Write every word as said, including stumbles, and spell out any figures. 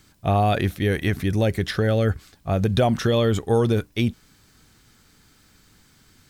uh, if you if you'd like a trailer, uh, the dump trailers or the eight.